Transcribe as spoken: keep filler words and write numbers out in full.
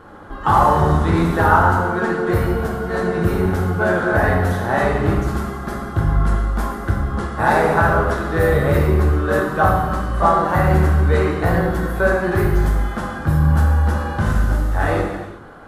Al die nare dingen hier begrijpt hij niet. Hij houdt de hele dag van heimwee en verdriet.